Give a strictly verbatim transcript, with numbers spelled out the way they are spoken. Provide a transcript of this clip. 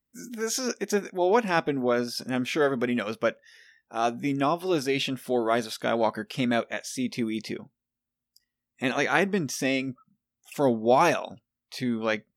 this is it's a well. What happened was, and I'm sure everybody knows, but uh, the novelization for Rise of Skywalker came out at C two E two, and like I had been saying for a while to like